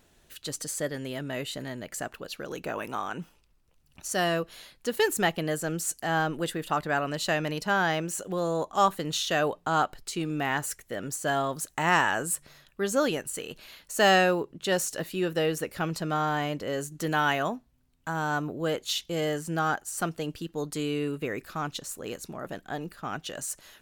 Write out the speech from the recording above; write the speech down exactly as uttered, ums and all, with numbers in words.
just to sit in the emotion and accept what's really going on. So defense mechanisms, um, which we've talked about on the show many times, will often show up to mask themselves as resiliency. So just a few of those that come to mind is denial, um, which is not something people do very consciously. It's more of an unconscious